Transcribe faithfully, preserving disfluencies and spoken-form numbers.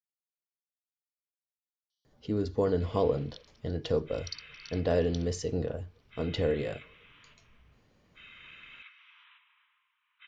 He was born in Holland, Manitoba, and died in Mississauga, Ontario.